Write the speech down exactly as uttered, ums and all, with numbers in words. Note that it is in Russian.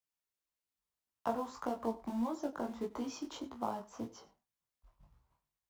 русская поп музыка две тысячи двадцать